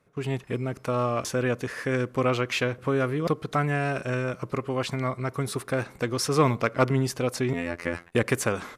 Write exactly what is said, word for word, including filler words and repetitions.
Później jednak ta seria tych porażek się pojawiła. To pytanie a propos właśnie na, na końcówkę tego sezonu, tak administracyjnie, jakie, jakie cele?